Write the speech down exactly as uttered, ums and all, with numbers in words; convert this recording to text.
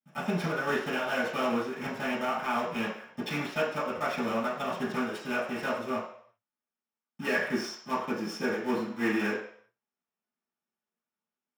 I think something that really stood out there as well was him saying about how, you know, the team stepped up the pressure well, and that must have been something that stood out for yourself as well. Yeah, because like I just said, it wasn't really a